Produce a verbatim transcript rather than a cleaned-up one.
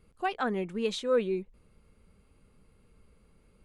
Quite honored, we assure you.